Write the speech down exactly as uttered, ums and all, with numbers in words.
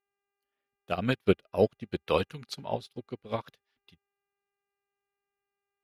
Damit wird auch die Bedeutung zum Ausdruck gebracht, die